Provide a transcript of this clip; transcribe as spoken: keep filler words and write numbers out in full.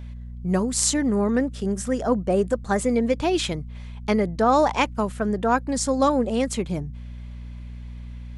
No Sir Norman Kingsley obeyed the pleasant invitation, and a dull echo from the darkness alone answered him.